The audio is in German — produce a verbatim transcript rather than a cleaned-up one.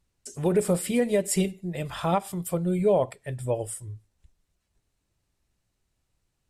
wurde vor vielen Jahrzehnten im Hafen von New York entworfen.